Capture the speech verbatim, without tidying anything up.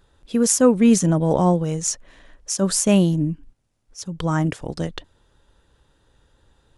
He was so reasonable always, so sane, so blindfolded.